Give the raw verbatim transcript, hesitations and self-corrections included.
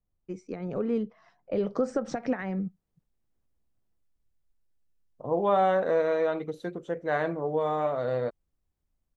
يعني قولي ال- القصة بشكل عام. هو آه، يعني قصته بشكل عام، هو